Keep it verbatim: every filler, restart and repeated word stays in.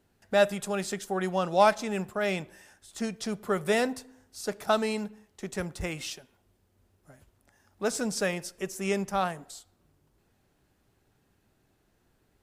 Matthew twenty-six forty-one, watching and praying to, to prevent succumbing to temptation. Right. Listen, saints, it's the end times.